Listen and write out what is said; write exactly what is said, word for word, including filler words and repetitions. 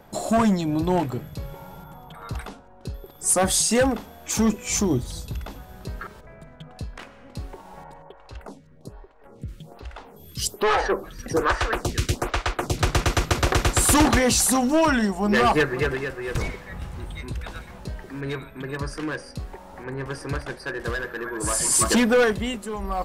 Хуй немного. Совсем чуть-чуть. Что? Что, нашего едет? Сука, я сейчас уволю его нахуй. Еду, еду, еду, еду. Мне, мне в смс. Мне в смс написали, давай на коллегу. Скидывай видео нахуй.